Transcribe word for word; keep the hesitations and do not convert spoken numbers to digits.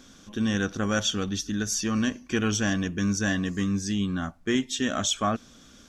ottenere attraverso la distillazione cherosene, benzene, benzina, pece, asfalto